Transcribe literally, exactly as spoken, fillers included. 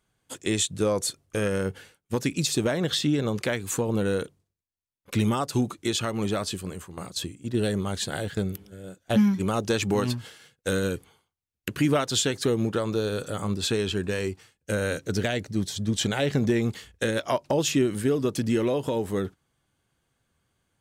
is dat uh, wat ik iets te weinig zie, en dan kijk ik vooral naar de klimaathoek, is harmonisatie van informatie. Iedereen maakt zijn eigen, uh, eigen mm. klimaatdashboard. Mm. Uh, de private sector moet aan de, uh, aan de C S R D. Uh, het Rijk doet, doet zijn eigen ding. Uh, als je wil dat de dialoog over